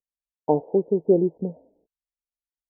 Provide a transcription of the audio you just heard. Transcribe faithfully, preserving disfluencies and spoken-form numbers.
en faux socialisme.